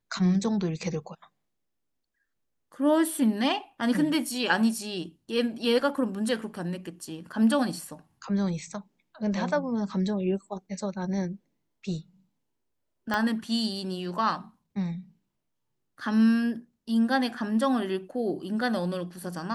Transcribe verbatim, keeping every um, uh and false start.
감정도 잃게 될 거야. 그럴 수 있네? 아니, 응. 근데 지, 아니지. 얘, 얘가 그럼 문제 그렇게 안 냈겠지. 감정은 있어. 감정은 있어? 근데 하다 어. 보면 감정을 잃을 것 같아서 나는 B. 나는 B인 이유가, 응. 감, 인간의 감정을 잃고 인간의 언어를 구사잖아?